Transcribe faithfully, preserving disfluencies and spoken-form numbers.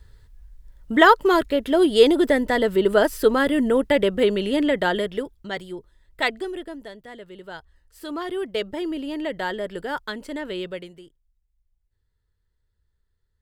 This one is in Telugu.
బ్లాక్ మార్కెట్లో ఏనుగు దంతాల విలువ సుమారు నూట డబ్బై మిలియన్ల డాలర్లు మరియు ఖడ్గమృగం దంతాల విలువ సుమారు డబ్బై మిలియన్ల డాలర్లుగా అంచనా వేయబడింది.